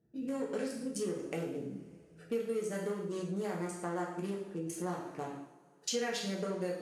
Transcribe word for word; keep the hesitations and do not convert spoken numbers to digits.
Ее разбудил Эллен. Впервые за долгие дни она спала крепко и сладко. Вчерашняя долгая